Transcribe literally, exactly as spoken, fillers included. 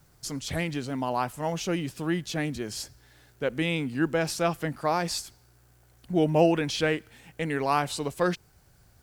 some changes in my life. And I want to show you three changes that being your best self in Christ will mold and shape in your life. So the first